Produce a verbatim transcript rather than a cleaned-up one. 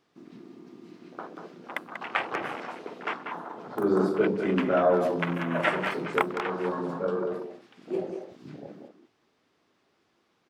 So is this fifteen thousand six hundred sixty-four? Yes.